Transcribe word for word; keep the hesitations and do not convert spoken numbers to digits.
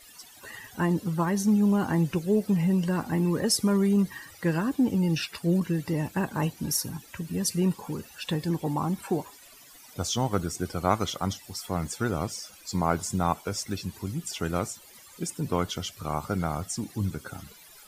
Ein Waisenjunge, ein Drogenhändler, ein U S-Marine geraten in den Strudel der Ereignisse. Tobias Lehmkuhl stellt den Roman vor. Das Genre des literarisch anspruchsvollen Thrillers, zumal des nahöstlichen Polit-Thrillers, ist in deutscher Sprache nahezu unbekannt.